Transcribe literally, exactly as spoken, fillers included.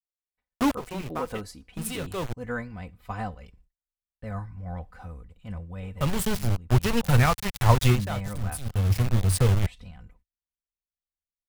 People with O C P D, littering might violate their moral code in a way that 很不舒服，我觉得可能要去调节一下自己的选股的策略。